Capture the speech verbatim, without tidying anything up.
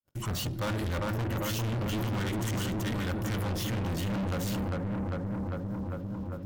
principale est la production d'hydroélectricité et la prévention des inondations.